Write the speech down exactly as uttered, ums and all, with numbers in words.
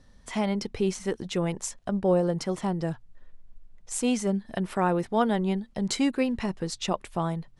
Then into pieces at the joints and boil until tender. Season and fry with one onion and two green peppers chopped fine.